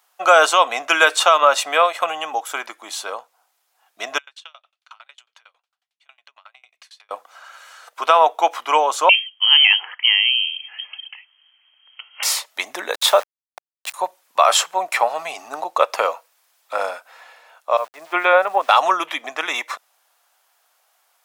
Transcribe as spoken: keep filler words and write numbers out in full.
가에서 민들레차 마시며 현우님 목소리 듣고 있어요. 민들레차 간에 좋대요. 현우님도 많이 드세요. 부담 없고 부드러워서. 민들레차 이거 마셔본 경험이 있는 것 같아요. 예. 아, 민들레는 뭐 나물로도 민들레 잎